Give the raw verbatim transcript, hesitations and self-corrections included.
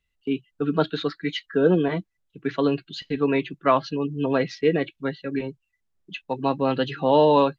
que eu vi umas pessoas criticando, né? Tipo, e falando que possivelmente o próximo não vai ser, né? Tipo, vai ser alguém, tipo, alguma banda de rock,